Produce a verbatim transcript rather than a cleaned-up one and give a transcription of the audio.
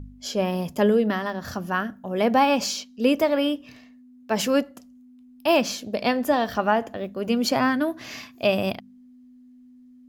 שתלוי מעל הרחבה עולה באש, ליטרלי פשוט אש באמצע רחבת הריקודים שלנו.